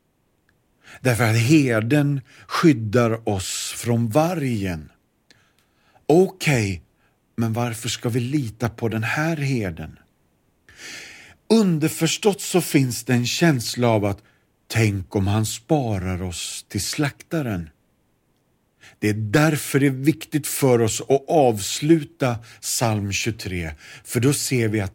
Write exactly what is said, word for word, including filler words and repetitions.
Därför att herden skyddar oss från vargen. Okej, okay, men varför ska vi lita på den här herden? Underförstått så finns det en känsla av att tänk om han sparar oss till slaktaren. Det är därför det är viktigt för oss att avsluta psalm tjugotre, för då ser vi att